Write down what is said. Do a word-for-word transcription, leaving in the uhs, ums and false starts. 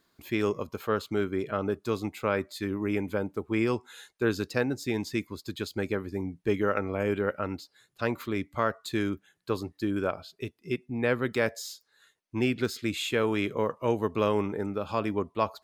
feel of the first movie, and it doesn't try to reinvent the wheel. There's a tendency in sequels to just make everything bigger and louder, and thankfully part two doesn't do that. It it never gets needlessly showy or overblown in the Hollywood blocks